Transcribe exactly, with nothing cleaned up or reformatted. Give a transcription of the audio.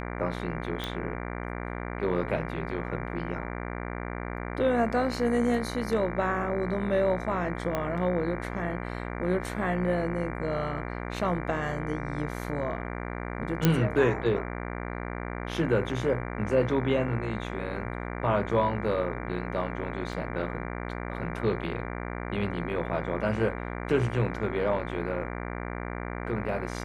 当时你就是给我的感觉就很不一样。对啊，当时那天去酒吧我都没有化妆，然后我就穿我就穿着那个上班的衣服，我就直接来了。嗯，对对，是的，就是你在周边的那群化了妆的人当中就显得很很特别，因为你没有化妆，但是正是这种特别让我觉得更加的